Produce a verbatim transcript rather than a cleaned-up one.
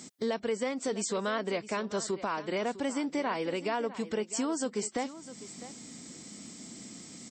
La presenza di sua madre accanto a suo padre rappresenterà il regalo più prezioso che Steph